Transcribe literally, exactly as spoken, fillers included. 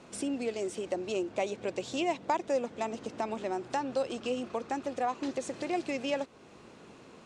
Sin violencia y también calles protegidas es parte de los planes que estamos levantando y que es importante el trabajo intersectorial que hoy día los